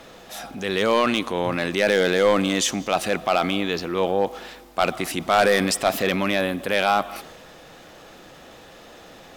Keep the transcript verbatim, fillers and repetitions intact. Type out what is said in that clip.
de León y con el Diario de León, y es un placer para mí, desde luego, participar en esta ceremonia de entrega